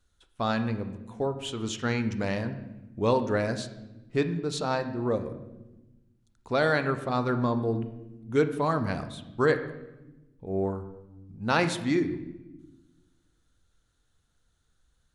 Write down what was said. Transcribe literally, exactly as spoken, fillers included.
Finding of the corpse of a strange man, well-dressed, hidden beside the road. Clara and her father mumbled, "Good farmhouse, brick," or "Nice view."